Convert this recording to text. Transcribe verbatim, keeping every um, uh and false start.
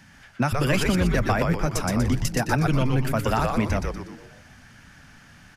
Nach Berechnungen der beiden Parteien liegt der angenommene Quadratmeter